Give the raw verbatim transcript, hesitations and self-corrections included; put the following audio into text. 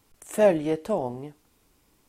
Följetong.